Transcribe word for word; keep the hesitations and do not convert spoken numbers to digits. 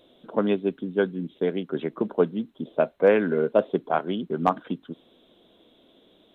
Premiers épisodes d'une série que j'ai coproduite qui s'appelle « Ça c'est Paris » de Marc Fitoussi.